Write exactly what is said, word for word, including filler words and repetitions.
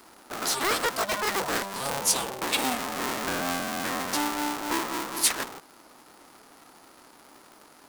嫌いな食べ物は人参。